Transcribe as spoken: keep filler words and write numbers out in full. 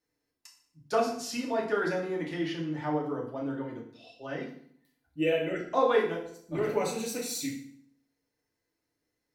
Doesn't seem like there is any indication, however, of when they're going to play. Yeah, North. Oh wait, no. Okay. Northwestern's just like super.